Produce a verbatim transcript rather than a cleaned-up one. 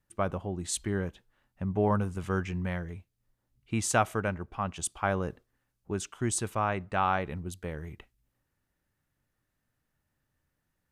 by the Holy Spirit, and born of the Virgin Mary. He suffered under Pontius Pilate, was crucified, died, and was buried.